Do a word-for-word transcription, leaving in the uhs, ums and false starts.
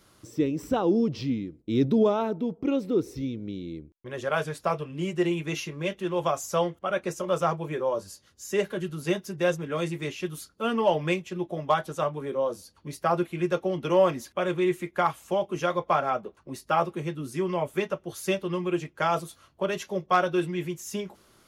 Sem saúde, Eduardo Prosdocimi. Minas Gerais é o estado líder em investimento e inovação para a questão das arboviroses. Cerca de duzentos e dez milhões investidos anualmente no combate às arboviroses. Um estado que lida com drones para verificar focos de água parada. Um estado que reduziu noventa por cento o número de casos quando a gente compara dois mil e vinte e cinco.